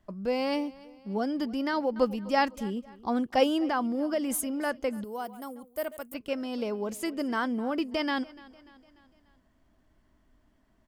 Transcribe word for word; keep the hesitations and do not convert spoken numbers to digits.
ಅಬ್ಬೇ! ಒಂದ್ ದಿನ ಒಬ್ಬ ವಿದ್ಯಾರ್ಥಿ ಅವ್ನ್ ಕೈಯಿಂದ ಮೂಗಲ್ಲಿ ಸಿಂಬ್ಳ ತೆಗ್ದು ಅದ್ನ ಉತ್ತರಪತ್ರಿಕೆ ಮೇಲೆ ಒರ್ಸಿದ್ದನ್ನ ನೋಡಿದ್ದೆ ನಾನು.